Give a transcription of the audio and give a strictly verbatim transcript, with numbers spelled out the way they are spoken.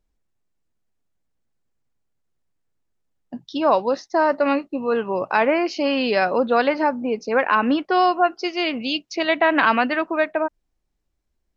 কি অবস্থা, তোমাকে কি বলবো। আরে সেই আহ, ও জলে ঝাঁপ দিয়েছে। এবার আমি তো ভাবছি যে রিক ছেলেটা না, আমাদেরও খুব একটা ভালো।